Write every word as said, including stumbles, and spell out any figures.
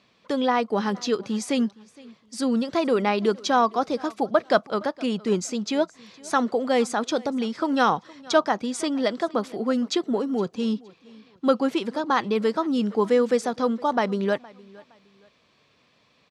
tương lai của hàng triệu thí sinh. Dù những thay đổi này được cho có thể khắc phục bất cập ở các kỳ tuyển sinh trước, song cũng gây xáo trộn tâm lý không nhỏ cho cả thí sinh lẫn các bậc phụ huynh trước mỗi mùa thi. Mời quý vị và các bạn đến với góc nhìn của vê o vê Giao thông qua bài bình luận.